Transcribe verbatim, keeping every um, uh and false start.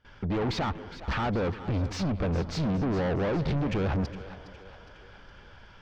留下他的笔记本的记录哦，我一听就觉得很。